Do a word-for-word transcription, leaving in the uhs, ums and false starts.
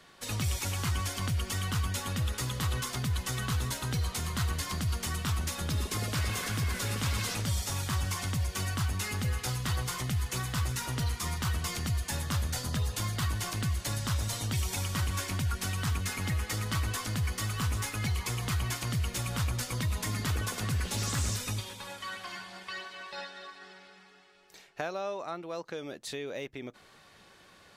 Hello and welcome to A P Mc...